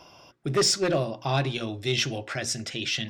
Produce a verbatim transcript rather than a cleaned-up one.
With this little audio visual presentation,